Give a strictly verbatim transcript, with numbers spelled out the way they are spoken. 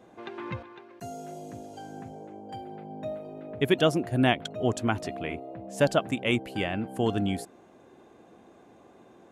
If it doesn't connect automatically, set up the A P N for the new